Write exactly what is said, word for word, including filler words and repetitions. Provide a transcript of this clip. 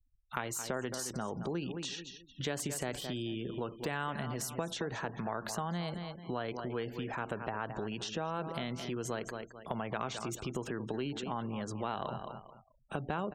I started to smell bleach. Jesse said he looked down and his sweatshirt had marks on it, like if you have a bad bleach job, and he was like, oh my gosh, these people threw bleach on me as well. About